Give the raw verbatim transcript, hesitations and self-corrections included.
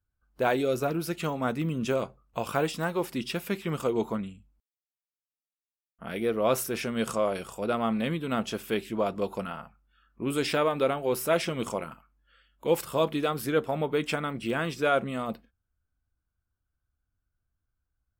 ده یازده روزه که اومدیم اینجا، آخرش نگفتی چه فکری میخوای بکنی؟ اگه راستشو میخوای خودم هم نمیدونم چه فکری باید بکنم. روز و شبم دارم قصهشو میخورم. گفت خواب دیدم زیر پامو بکنم گنج در میاد.